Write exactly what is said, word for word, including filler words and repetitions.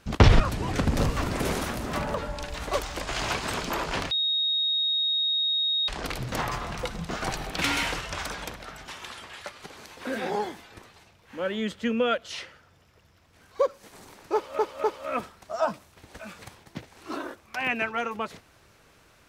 Might have used too much. Man, that rattled my